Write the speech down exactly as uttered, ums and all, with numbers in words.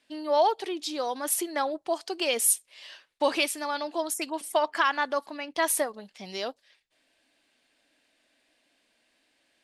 em outro idioma senão o português. Porque senão eu não consigo focar na documentação, entendeu?